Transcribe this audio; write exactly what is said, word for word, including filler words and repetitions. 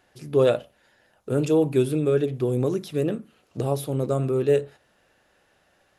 doyar. Önce o gözüm böyle bir doymalı ki benim daha sonradan böyle